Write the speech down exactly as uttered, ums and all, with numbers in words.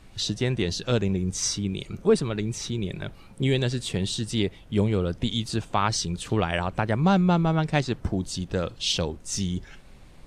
时间点是二零零七年。为什么零七年呢？因为那是全世界拥有了第一支发行出来，然后大家慢慢慢慢开始普及的手机。